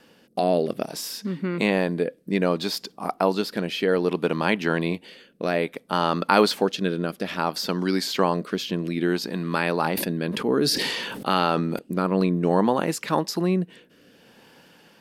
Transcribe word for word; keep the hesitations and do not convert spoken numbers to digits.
all of us. Mm-hmm. And, you know, just, I'll just kind of share a little bit of my journey. Like, um, I was fortunate enough to have some really strong Christian leaders in my life and mentors, um, not only normalize counseling,